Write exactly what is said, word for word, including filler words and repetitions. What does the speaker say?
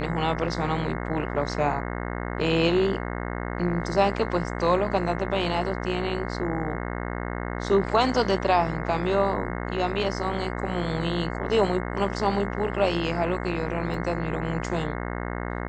es una persona muy pulcra, o sea, él, mm, tú sabes que pues todos los cantantes vallenatos tienen su, sus cuentos detrás, en cambio Iván Villazón es como muy, como digo, muy, una persona muy pulcra y es algo que yo realmente admiro mucho en,